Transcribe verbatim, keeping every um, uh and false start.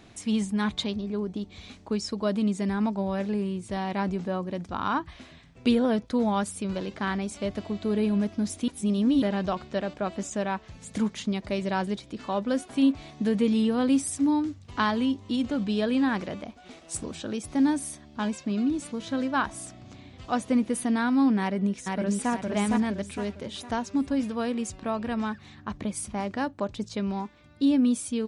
svi značajni ljudi koji su godini za nama govorili za Radio Beograd dva. Bilo je tu osim velikana iz sveta kulture i umetnosti, zanimljivih doktora, profesora, stručnjaka iz različitih oblasti, dodeljivali smo, ali i dobijali nagrade. Slušali ste nas, ali smo i mi slušali vas. Ostanite sa nama u narednih skoro sat vremena da čujete šta smo to izdvojili iz programa, a pre svega počet ćemo i emisiju